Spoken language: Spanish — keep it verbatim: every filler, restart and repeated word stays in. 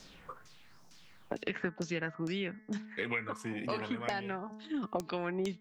Excepto si eras judío. Eh, bueno, sí. O gitano, o comunista.